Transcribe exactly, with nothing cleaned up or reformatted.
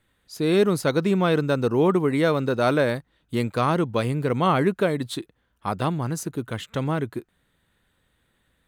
சேறும் சகதியுமா இருந்த அந்த ரோடு வழியா வந்ததால என் காரு பயங்கரமா அழுக்காயிடுச்சு, அதான் மனசுக்கு கஷ்டமா இருக்கு.